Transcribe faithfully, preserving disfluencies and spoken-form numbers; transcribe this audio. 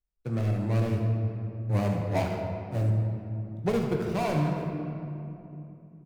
amount of money from what? And what has become